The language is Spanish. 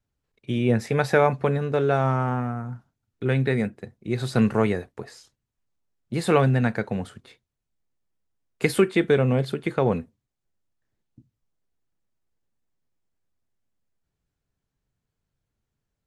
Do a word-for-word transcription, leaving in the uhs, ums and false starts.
Y encima se van poniendo la, los ingredientes. Y eso se enrolla después. Y eso lo venden acá como sushi. Que es sushi, pero no es el sushi japonés.